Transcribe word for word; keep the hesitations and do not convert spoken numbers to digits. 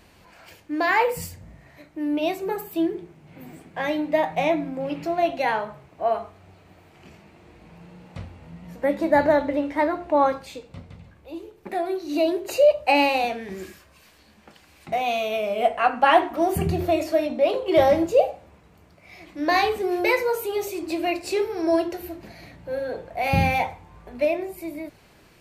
Mas, mesmo assim, ainda é muito legal, ó. Isso daqui dá pra brincar no pote. Então, gente, é, é, a bagunça que fez foi bem grande, mas mesmo assim eu se diverti muito é, vendo esses...